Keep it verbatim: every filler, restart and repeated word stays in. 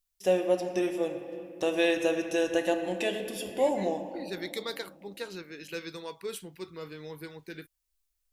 Si t'avais pas ton téléphone, t'avais, t'avais ta, ta carte bancaire et tout sur toi ou moi? Oui, j'avais que ma carte bancaire, j'avais, je l'avais dans ma poche, mon pote m'avait enlevé mon téléphone.